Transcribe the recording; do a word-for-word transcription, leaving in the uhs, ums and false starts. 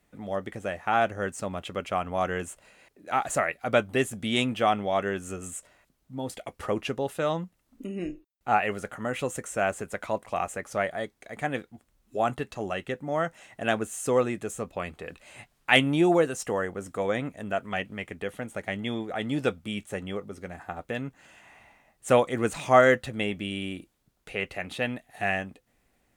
more because I had heard so much about John Waters. Uh, sorry, about this being John Waters' most approachable film. Mm-hmm. Uh, it was a commercial success. It's a cult classic. So I, I, I kind of wanted to like it more, and I was sorely disappointed. I knew where the story was going, and that might make a difference. Like I knew, I knew the beats. I knew it was going to happen. So it was hard to maybe pay attention. And